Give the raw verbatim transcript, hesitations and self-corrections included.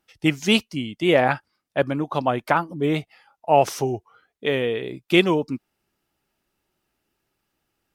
Det vigtige, det er, at man nu kommer i gang med at få øh, genåbnet